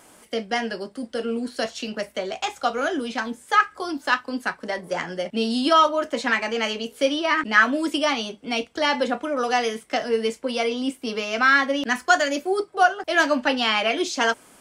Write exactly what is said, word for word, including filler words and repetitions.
queste band con tutto il lusso a cinque stelle, e scoprono che lui c'ha un sacco, un sacco, un sacco di aziende. Negli yogurt c'è una catena di pizzeria, nella musica, nei nightclub, c'ha pure un locale di spogliare illisti per le madri, una squadra di football e una compagnia aerea. Lui c'ha la